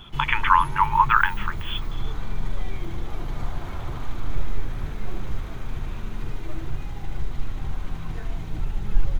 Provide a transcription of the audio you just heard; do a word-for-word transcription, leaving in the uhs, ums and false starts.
I can draw no other inference.